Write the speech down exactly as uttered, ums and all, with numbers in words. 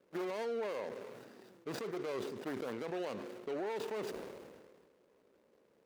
Your own world. Let's look at those three things. Number one, the world's first